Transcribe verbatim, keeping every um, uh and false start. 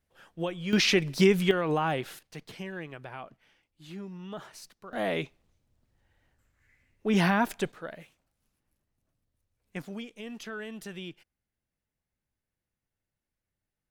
what you should give your life to caring about, you must pray. We have to pray. If we enter into the